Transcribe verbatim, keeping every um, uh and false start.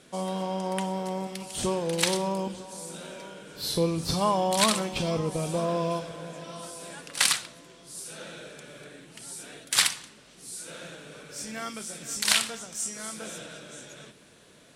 تو سلطان کربلا سینه هم بزن سینه هم بزن سینه هم بزن